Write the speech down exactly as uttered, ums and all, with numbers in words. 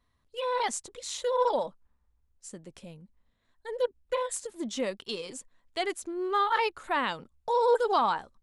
"Yes, to be sure," said the king. "And the best of the joke is that it's my crown all the while.